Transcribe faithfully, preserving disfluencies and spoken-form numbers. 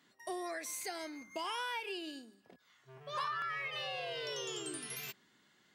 Or somebody. Barney!